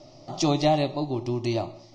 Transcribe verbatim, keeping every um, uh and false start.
ကြော်ကြတဲ့ပုဂ္ဂိုလ်တို့တယောက်